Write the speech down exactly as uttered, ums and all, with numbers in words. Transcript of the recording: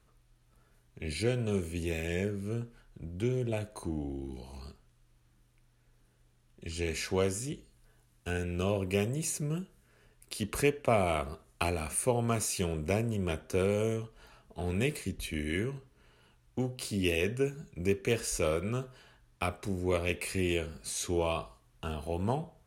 Geneviève Delacour. J'ai choisi un organisme qui prépare à la formation d'animateurs en écriture ou qui aide des personnes à pouvoir écrire soit un roman,